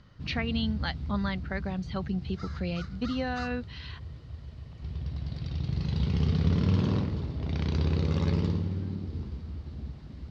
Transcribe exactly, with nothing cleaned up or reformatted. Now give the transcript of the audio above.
training, like online programs helping people create video.